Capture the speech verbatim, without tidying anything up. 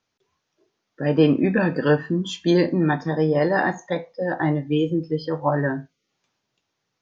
Bei den Übergriffen spielten materielle Aspekte eine wesentliche Rolle.